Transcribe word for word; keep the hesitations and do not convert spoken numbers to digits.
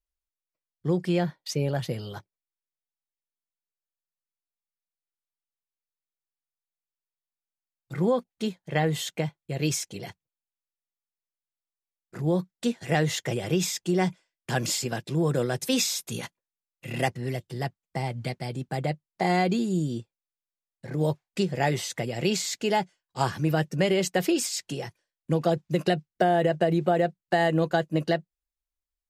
Lukija Seela Sella. Ruokki, Räyskä ja Riskilä. Ruokki, Räyskä ja Riskilä tanssivat luodolla twistiä. Räpylät läppää däpädipädäppäädii. Ruokki, Räyskä ja Riskilä ahmivat merestä fiskiä. Nokat ne kläppää däpädipädäppää, nokat ne kläppää.